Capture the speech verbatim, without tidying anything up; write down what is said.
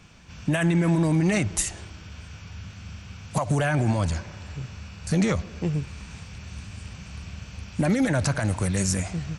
na nimemnominate kwa kura yangu moja, si ndio? Mm-hmm. Na mimi nataka nikueleze. Mm-hmm.